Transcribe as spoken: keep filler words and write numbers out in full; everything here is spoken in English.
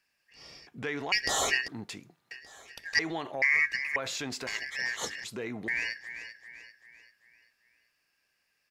They like certainty. They want all questions to they want